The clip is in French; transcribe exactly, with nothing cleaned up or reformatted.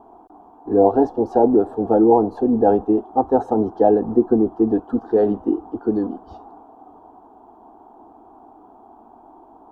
Leurs responsables font valoir une solidarité intersyndicale déconnectée de toute réalité économique.